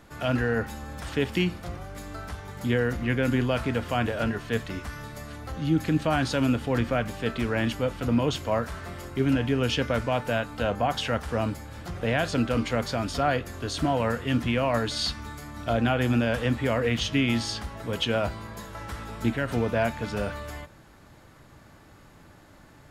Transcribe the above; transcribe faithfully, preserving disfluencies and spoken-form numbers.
under fifty, you're you're going to be lucky to find it under fifty. You can find some in the forty-five to fifty range, but for the most part, even the dealership I bought that uh, box truck from, they had some dump trucks on site, the smaller M P Rs, uh, not even the M P R H Ds, which uh, be careful with that, because uh,